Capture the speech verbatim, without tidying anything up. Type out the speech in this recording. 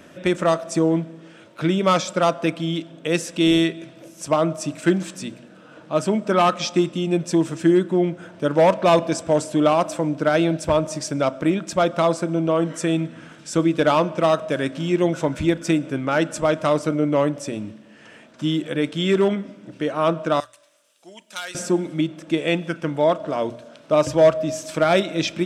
S V P-Fraktion Klimastrategie S G zwanzig fünfzig. Als Unterlage steht Ihnen zur Verfügung der Wortlaut des Postulats vom dreiundzwanzigsten April zweitausendneunzehn sowie der Antrag der Regierung vom vierzehnten Mai zweitausendneunzehn. Die Regierung beantragt Gutheißung mit geändertem Wortlaut. Das Wort ist frei. Es spricht